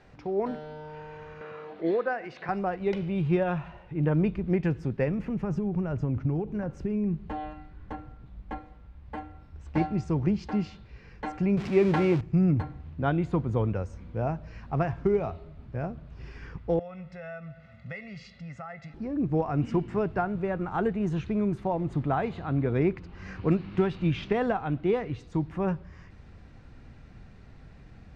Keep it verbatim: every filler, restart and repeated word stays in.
Ton. Oder ich kann mal irgendwie hier in der Mitte zu dämpfen versuchen, also einen Knoten erzwingen. Es geht nicht so richtig, es klingt irgendwie, hm, na nicht so besonders, ja, aber höher. Ja. Und ähm, wenn ich die Saite irgendwo anzupfe, dann werden alle diese Schwingungsformen zugleich angeregt und durch die Stelle, an der ich zupfe,